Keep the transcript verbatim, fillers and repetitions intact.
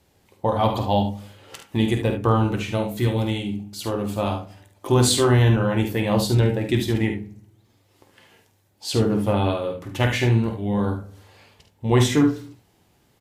or alcohol, and you get that burn, but you don't feel any sort of uh, glycerin or anything else in there that gives you any sort of uh, protection or moisture.